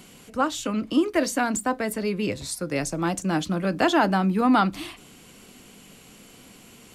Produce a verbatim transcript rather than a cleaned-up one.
Plašs un interesants, tāpēc arī viesus studijā esam aicinājuši no ļoti dažādām jomām.